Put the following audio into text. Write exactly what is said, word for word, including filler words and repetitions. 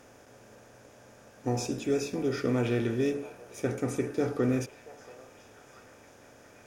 En situation de chômage élevé, certains secteurs connaissent